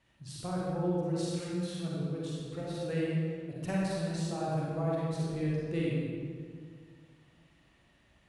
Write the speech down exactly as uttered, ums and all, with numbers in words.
In spite of all the restraints under which the press lay, attacks on his life and writings appeared daily.